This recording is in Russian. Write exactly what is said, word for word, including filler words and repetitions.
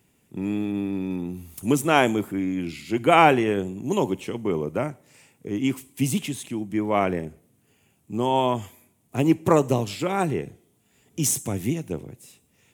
Мы знаем, их и сжигали, много чего было, да? Их физически убивали, но они продолжали исповедовать